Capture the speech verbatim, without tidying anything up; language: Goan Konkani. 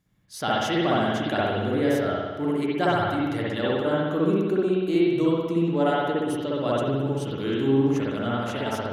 सातशे पानांची कादंबरी आसा, पूण एकदां हातींत घेतल्या उपरांत कमीत कमी एक दोन तीन वरां तें पुस्तक वाचून कोण सकयल दवरूंक शकना अशें आसा.